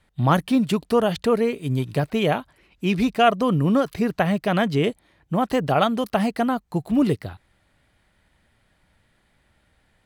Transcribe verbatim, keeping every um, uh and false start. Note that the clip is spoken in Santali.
ᱢᱟᱨᱠᱤᱱ ᱡᱩᱠᱛᱚᱨᱟᱥᱴᱨᱚ ᱨᱮ ᱤᱧᱤᱡ ᱜᱟᱛᱮᱭᱟᱜ ᱤᱵᱷᱤ ᱠᱟᱨ ᱫᱚ ᱱᱩᱱᱟᱹᱜ ᱛᱷᱤᱨ ᱛᱟᱦᱮᱸ ᱠᱟᱱᱟ ᱡᱮ ᱱᱚᱶᱟᱛᱮ ᱫᱟᱬᱟᱱ ᱫᱚ ᱛᱟᱦᱮᱸ ᱠᱟᱱᱟ ᱠᱩᱠᱢᱩ ᱞᱮᱠᱟ ᱾